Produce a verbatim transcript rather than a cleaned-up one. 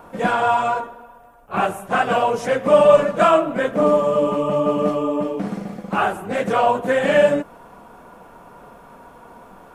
یاد از تلاش گردان بگو، از نجات